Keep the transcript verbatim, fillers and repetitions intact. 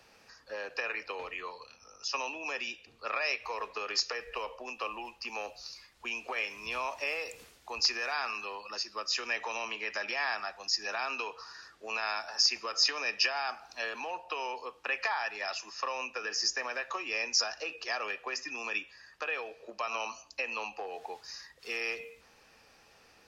eh, territorio. Sono numeri record rispetto appunto all'ultimo quinquennio e, considerando la situazione economica italiana, considerando una situazione già eh, molto precaria sul fronte del sistema di accoglienza, è chiaro che questi numeri preoccupano e non poco. E